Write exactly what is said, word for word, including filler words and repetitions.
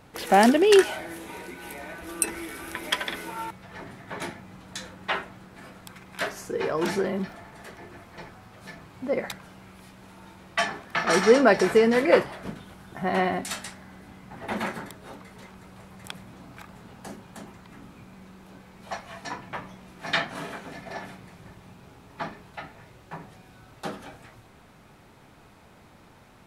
It's fine to me. Let's see, I'll zoom. There. I'll zoom, I can see and they're good.